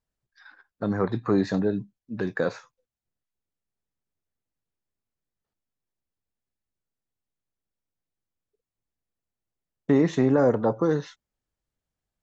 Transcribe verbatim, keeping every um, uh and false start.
la mejor disposición del, del caso. Sí, sí, la verdad, pues